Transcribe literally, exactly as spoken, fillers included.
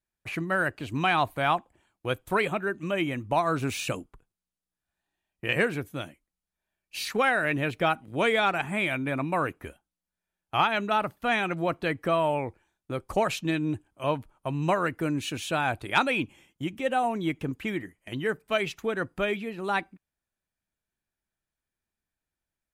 America's mouth out with three hundred million bars of soap. Yeah, here's the thing. Swearing has got way out of hand in America. I am not a fan of what they call the coarsening of American society. I mean, you get on your computer and your face Twitter pages like